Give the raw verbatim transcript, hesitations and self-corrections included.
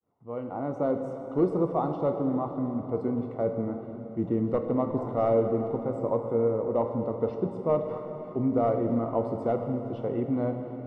Wir wollen einerseits größere Veranstaltungen machen mit Persönlichkeiten wie dem Doktor Markus Kral, dem Professor Otte oder auch dem Doktor Spitzbart, um da eben auf sozialpolitischer Ebene